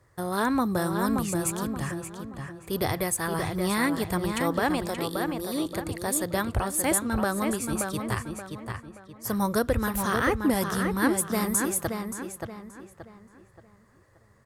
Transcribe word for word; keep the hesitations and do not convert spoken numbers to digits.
Dalam membangun bisnis kita, tidak ada salahnya kita mencoba metode ini ketika sedang proses membangun bisnis kita. Semoga bermanfaat bagi Moms dan Sister.